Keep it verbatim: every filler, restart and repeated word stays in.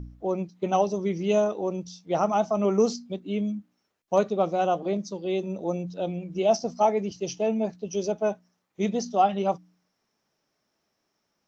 und genauso wie wir. Und wir haben einfach nur Lust, mit ihm heute über Werder Bremen zu reden. Und ähm, die erste Frage, die ich dir stellen möchte, Giuseppe, wie bist du eigentlich auf